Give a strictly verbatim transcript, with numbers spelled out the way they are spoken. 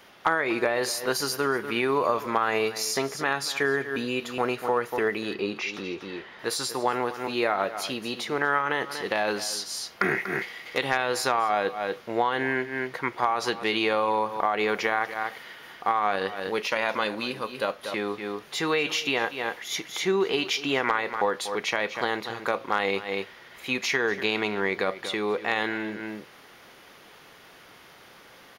Alright you guys, this is the review of my SyncMaster B twenty-four thirty H D. This is the one with the uh, T V tuner on it. It has it has uh, one composite video audio jack, uh, which I have my Wii hooked up to, two H D M I, two H D M I ports, which I plan to hook up my future gaming rig up to, and